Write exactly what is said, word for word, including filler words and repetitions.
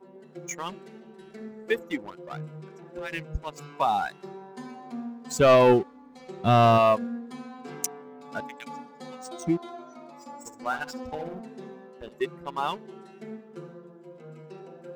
Trump, fifty-one Biden. Biden plus five. So, um, I think it was plus two. The last poll that did come out.